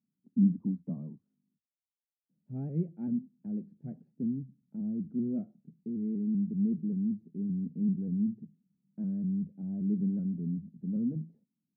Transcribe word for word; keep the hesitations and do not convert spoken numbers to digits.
musical styles. Hi, I'm Alex Paxton. I grew up in the Midlands in England, and I live in London at the moment.